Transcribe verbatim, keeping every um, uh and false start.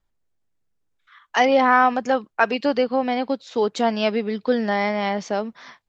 अरे हाँ, मतलब अभी तो देखो मैंने कुछ सोचा नहीं, अभी बिल्कुल नया नया सब।